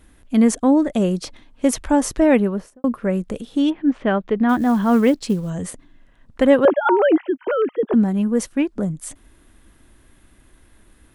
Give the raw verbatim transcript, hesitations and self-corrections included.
In his old age, his prosperity was so great that he himself did not know how rich he was, but it was always supposed that the money was Friedland's.